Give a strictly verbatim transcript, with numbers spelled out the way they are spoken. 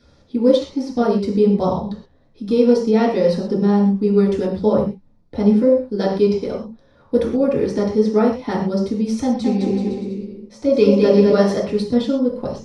He wished his body to be embalmed. He gave us the address of the man we were to employ, Pennifer, Ludgate Hill, with orders that his right hand was to be sent to you, stating that it was at your special request.